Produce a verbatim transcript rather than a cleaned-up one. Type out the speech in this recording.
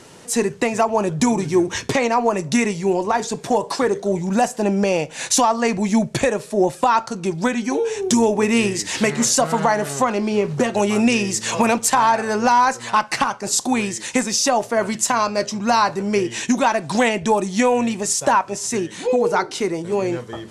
to the things I want to do to you, pain I want to get to you, on life support critical, you less than a man, so I label you pitiful. If I could get rid of you, do it with ease, make you suffer right in front of me and beg on your knees. When I'm tired of the lies, I cock and squeeze. Here's a shelf every time that you lied to me. You got a granddaughter, you don't even stop and see. Who was I kidding? You ain't